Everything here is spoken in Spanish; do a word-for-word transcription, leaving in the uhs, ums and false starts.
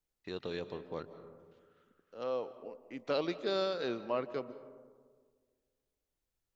Sigo todavía por cuál. Ah, Itálica es marca